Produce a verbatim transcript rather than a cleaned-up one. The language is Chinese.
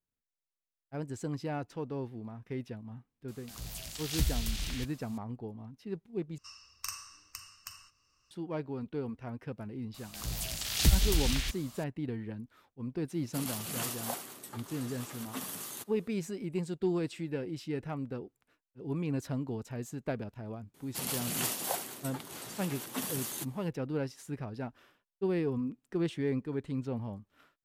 台湾只剩下臭豆腐吗？可以讲吗？对不对？都是讲每次讲芒果吗？其实未必是外国人对我们台湾刻板的印象，但是我们自己在地的人，我们对自己生长家乡，你自己认识吗？未必是一定是都会区的一些他们的文明的成果才是代表台湾，不是这样子。嗯、呃，换个呃，我们换个角度来思考一下，各位我们各位学员、各位听众哈。